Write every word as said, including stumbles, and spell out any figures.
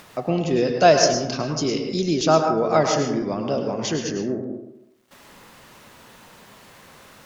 大公爵代行堂姐伊丽莎伯二世女王的王室职务。